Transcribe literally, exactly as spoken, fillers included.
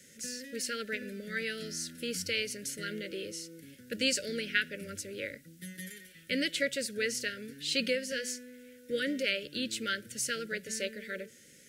We celebrate memorials, feast days, and solemnities, but these only happen once a year. In the Church's wisdom, she gives us one day each month to celebrate the Sacred Heart of